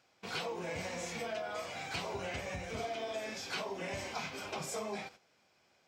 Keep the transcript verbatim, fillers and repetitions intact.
Kodak, Kodak, Flash, Kodak. I'm so